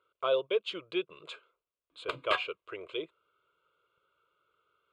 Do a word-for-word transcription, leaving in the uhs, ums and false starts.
"I'll bet you didn't," said Gushet Prinkly.